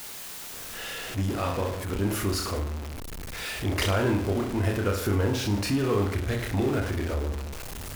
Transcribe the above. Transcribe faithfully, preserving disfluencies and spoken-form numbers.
wie aber über den Fluss kommen. In kleinen Booten hätte das für Menschen, Tiere und Gepäck Monate gedauert.